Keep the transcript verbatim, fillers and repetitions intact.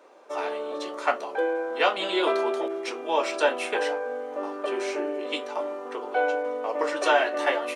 还已经看到了。阳明也有头痛，只不过是在雀上啊，就是印堂这个位置，而不是在太阳穴。